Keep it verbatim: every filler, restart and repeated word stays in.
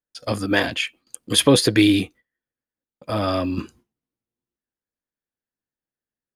of the match. It was supposed to be um